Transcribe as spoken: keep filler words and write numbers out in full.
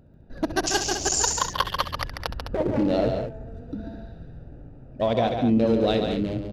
No. Oh, I got no light on me.